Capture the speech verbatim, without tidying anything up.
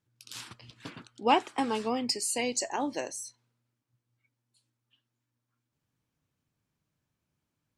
What am I going to say to Elvis?